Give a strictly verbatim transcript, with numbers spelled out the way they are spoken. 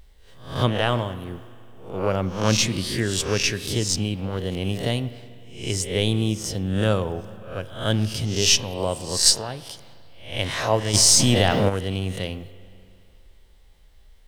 come down on you. What I want you to hear is what your kids need more than anything is they need to know what unconditional love looks like and how they see that more than anything.